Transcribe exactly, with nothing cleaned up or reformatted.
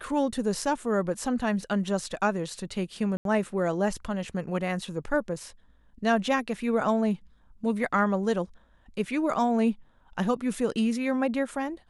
cruel to the sufferer but sometimes unjust to others to take human life where a less punishment would answer the purpose. Now, Jack, if you were only... Move your arm a little. If you were only... I hope you feel easier, my dear friend?